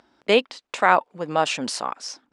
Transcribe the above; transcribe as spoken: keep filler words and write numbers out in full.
Baked trout with mushroom sauce.